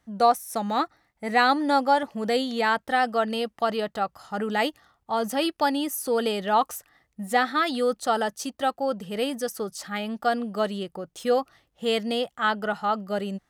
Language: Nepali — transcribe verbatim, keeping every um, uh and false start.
दससम्म रामनगर हुँदै यात्रा गर्ने पर्यटकहरूलाई अझै पनि सोले रक्स, जहाँ यो चलचित्रको धेरैजसो छायाङ्कन गरिएको थियो, हेर्ने आग्रह गरिन्।